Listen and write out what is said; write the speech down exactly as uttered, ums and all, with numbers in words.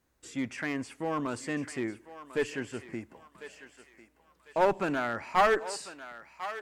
You transform us into fishers of people. Open our hearts.